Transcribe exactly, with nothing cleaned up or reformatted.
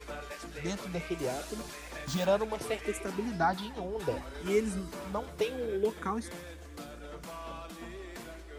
dentro daquele átomo, gerando uma certa estabilidade em onda. E eles não têm um local